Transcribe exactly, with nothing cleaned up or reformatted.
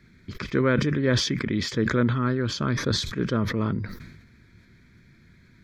Dywedir Iesu Grist ei glanhau o saith ysbryd aflan.